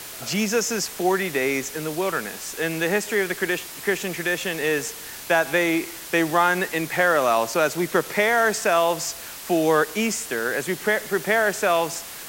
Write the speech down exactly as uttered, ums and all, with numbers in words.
Jesus' forty days in the wilderness. And the history of the Christian tradition is that they, they run in parallel. So as we prepare ourselves for Easter, as we pre- prepare ourselves